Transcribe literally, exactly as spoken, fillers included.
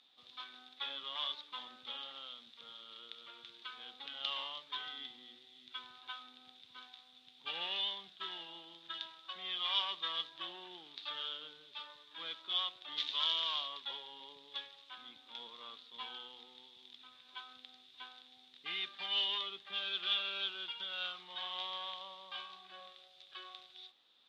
Eras contente que te amé, con tus miradas dulces fue captivado mi corazón, y por quererte más